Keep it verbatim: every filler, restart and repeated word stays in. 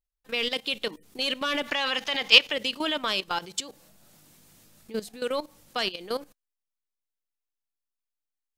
വെള്ളക്കെട്ടും നിർമ്മാണ പ്രവർത്തനത്തെ പ്രതികൂലമായി ബാധിച്ചു. News bureau, Payyanur.